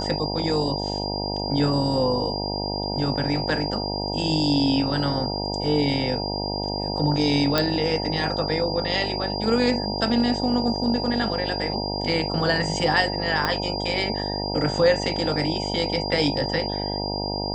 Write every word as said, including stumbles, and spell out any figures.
hace poco yo, yo, yo perdí un perrito y bueno, eh, como que igual eh, tenía harto apego con él, igual yo creo que también eso uno confunde con el amor, el apego, que es como la necesidad de tener a alguien que lo refuerce, que lo acaricie, que esté ahí, ¿cachai?